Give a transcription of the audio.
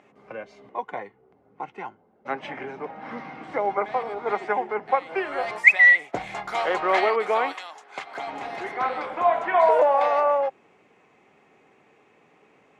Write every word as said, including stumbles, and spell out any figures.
Adesso. Ok, partiamo. Non ci credo. Stiamo per fare, stiamo per partire. Hey bro, where are we going? We go to Tokyo!